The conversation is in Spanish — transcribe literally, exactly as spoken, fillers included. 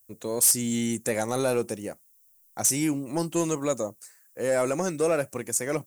Entonces, si te ganas la lotería. Así, un montón de plata. Eh, hablemos en dólares porque sé que los